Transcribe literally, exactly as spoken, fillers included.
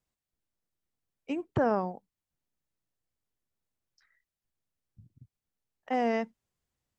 Então, é.